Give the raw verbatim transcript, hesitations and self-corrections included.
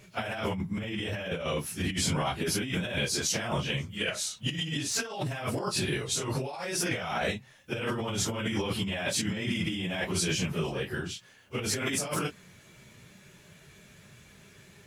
I'd have them maybe ahead of the Houston Rockets, but even then, it's, it's challenging. Yes. You, you still have work to do. So Kawhi is the guy that everyone is going to be looking at to maybe be an acquisition for the Lakers, but it's going to be tougher to